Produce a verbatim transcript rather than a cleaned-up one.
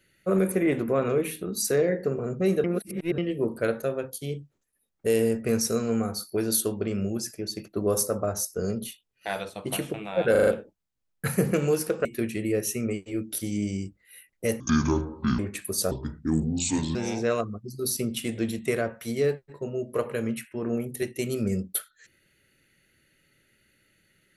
Fala, meu querido, boa noite, tudo certo, mano? Ainda bem que você me ligou, cara. Eu tava aqui é, pensando em umas coisas sobre música, eu sei que tu gosta bastante. Cara, eu sou E tipo, apaixonado. cara, música pra mim, eu diria assim, meio que é terapêutico, sabe? Eu uso às vezes Uhum. ela mais no sentido de terapia, como propriamente por um entretenimento.